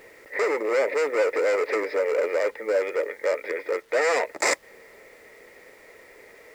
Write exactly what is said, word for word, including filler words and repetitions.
Even the one says that to all the citizens, I think that was gotten down.